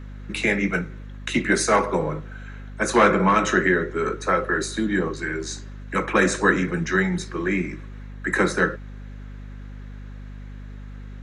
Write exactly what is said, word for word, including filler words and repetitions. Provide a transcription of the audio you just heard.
You can't even keep yourself going. That's why the mantra here at the Tyler Perry Studios is a place where even dreams believe, because they're